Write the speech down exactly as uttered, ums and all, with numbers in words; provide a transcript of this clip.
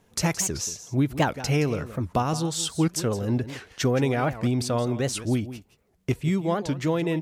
Texas, we've got Taylor from Basel, Switzerland, joining our theme song this week. If you want to join in